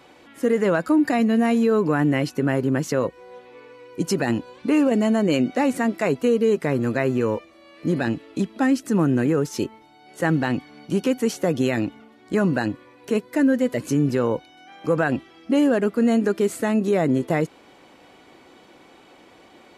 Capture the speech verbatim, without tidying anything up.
それでは今回の内容をご案内してまいりましょう。いちばん、れいわななねんだいさんかい定例会の概要。にばん、一般質問の要旨。さんばん、議決した議案。よんばん、結果の出た陳情。ごばん、れいわろくねんど決算議案に対し